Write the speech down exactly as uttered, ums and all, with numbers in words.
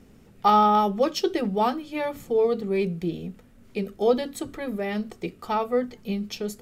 Uh, what should the one-year forward rate be in order to prevent the covered interest